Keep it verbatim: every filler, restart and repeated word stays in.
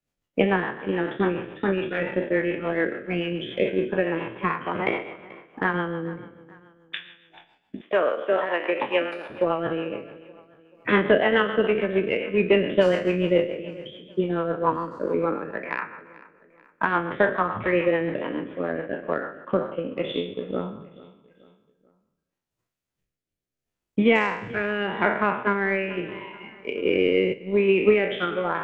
in that, you know, twenty, twenty-five to thirty dollar range if you put a nice cap on it. Um, still, still had a good feeling of quality. And so, and also because we we didn't feel like we needed, you know, as long, so we went with the cap. Um, for cost reasons and for the court, court case issues as well. Yeah, uh, our cost summary, is, we, we had trouble